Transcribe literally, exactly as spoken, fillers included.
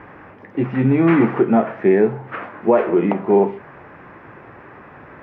If you knew you could not fail, what would you go